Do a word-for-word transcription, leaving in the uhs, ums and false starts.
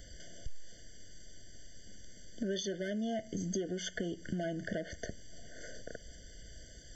Выживание с девушкой Майнкрафт.